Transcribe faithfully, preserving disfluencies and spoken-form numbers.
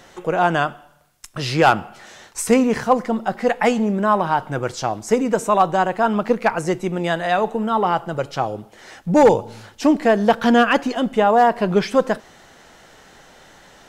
قورئانە ژیان سەیری خەڵکم ئەکرد عەینی مناڵە هاتنە بەرچاوم سەیری دەسەڵاتدارەکان مەکرد کە عەزەتی منیان ئەیا وەکو مناڵە هاتنە بەرچاوم بۆ چونکە لە قەناعەتی ئەم پیاوەیە کە گەشتۆتە